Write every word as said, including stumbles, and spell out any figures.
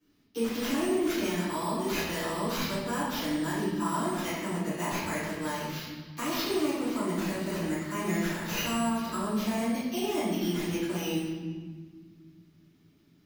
If you try to understand all the spills, slip-ups, and muddy paws that come with the best parts of life, Ashley high-performance sofas and recliners are soft, on-trend, and easy to clean.